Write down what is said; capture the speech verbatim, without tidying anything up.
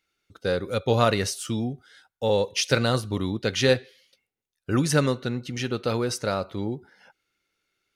pohár jezdců o čtrnáct bodů, takže Lewis Hamilton tím, že dotahuje ztrátu,